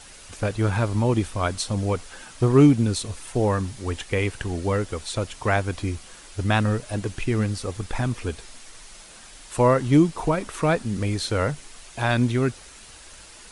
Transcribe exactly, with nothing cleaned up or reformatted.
that you have modified somewhat the rudeness of form which gave to a work of such gravity the manner and appearance of a pamphlet. For you quite frightened me, sir, and your